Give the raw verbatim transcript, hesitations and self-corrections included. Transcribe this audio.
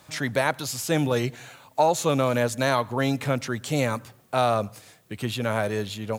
Country Baptist Assembly, also known as now Green Country Camp, um, because you know how it is, you don't